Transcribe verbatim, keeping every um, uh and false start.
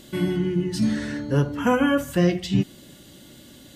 The perfect you.